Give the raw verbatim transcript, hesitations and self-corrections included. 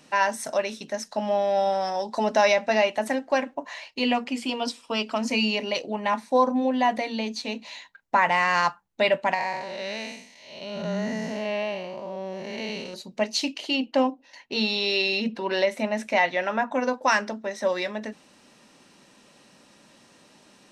las orejitas como, como todavía pegaditas al cuerpo y lo que hicimos fue conseguirle una fórmula de leche para, pero para súper chiquito y tú les tienes que dar, yo no me acuerdo cuánto, pues obviamente